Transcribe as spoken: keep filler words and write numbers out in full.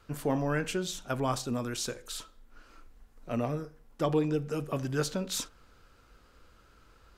Four more inches, I've lost another six. Another doubling the, the, of the distance.